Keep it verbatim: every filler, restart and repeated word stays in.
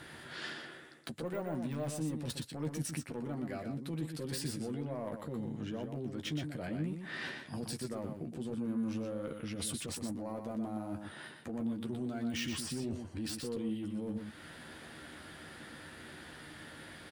To programové vyhlásenie je proste politický program garnitúry, ktorý si zvolila ako žiaľ väčšina krajiny. A hoci teda upozorňujem, že, že súčasná vláda má pomerne druhú najnižšiu silu v histórii v